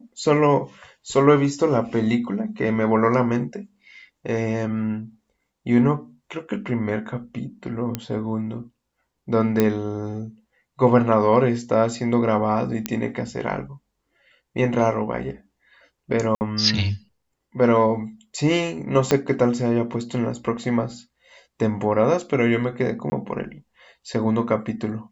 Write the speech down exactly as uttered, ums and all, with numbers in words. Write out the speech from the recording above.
Solo, solo he visto la película que me voló la mente. em, y uno, creo que el primer capítulo, segundo, donde el gobernador está siendo grabado y tiene que hacer algo. Bien raro, vaya. Pero, mm, Sí. pero sí, no sé qué tal se haya puesto en las próximas temporadas, pero yo me quedé como por el segundo capítulo.